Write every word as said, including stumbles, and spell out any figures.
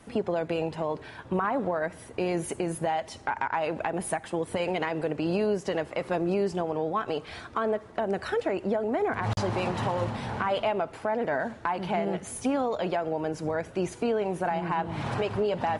People are being told, my worth is is that I, I'm a sexual thing and I'm going to be used, and if, if I'm used, no one will want me. On the on the contrary, young men are actually being told, I am a predator. I can mm-hmm. steal a young woman's worth. These feelings that I have make me a bad